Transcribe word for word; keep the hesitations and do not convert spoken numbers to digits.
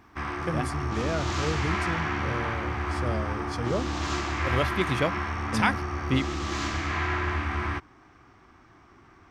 kan man ja. sige, lære noget hele tiden. Øh, så, så jo. Og det var også virkelig sjovt. Tak. Vi